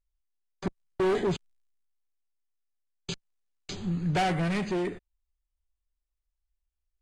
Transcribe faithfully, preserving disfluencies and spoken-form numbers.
دا غني چې